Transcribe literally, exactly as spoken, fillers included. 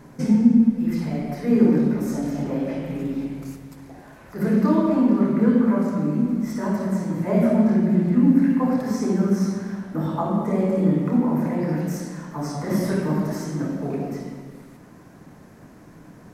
heeft hij tweehonderd procent gelijk gekregen. De vertolking door Bill Crosby staat met zijn vijfhonderd miljoen verkochte singles nog altijd in het Book of Records als best verkochte single ooit.